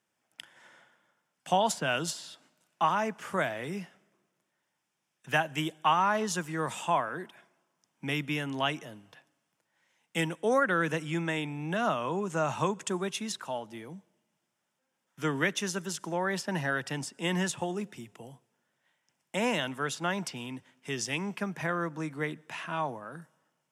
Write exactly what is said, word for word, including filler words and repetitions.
Paul says, I pray that the eyes of your heart may be enlightened, in order that you may know the hope to which he's called you, the riches of his glorious inheritance in his holy people, and, verse nineteen, his incomparably great power